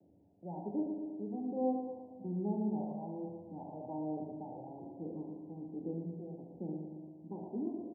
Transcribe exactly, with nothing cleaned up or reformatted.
Yeah, because even though the men were all were all boys, like uh, so, so they don't feel the same, but you know,